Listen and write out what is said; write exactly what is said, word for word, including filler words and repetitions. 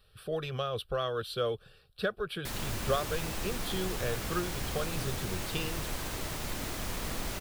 forty miles per hour. So temperatures keep dropping into and through the twenties, into the teens.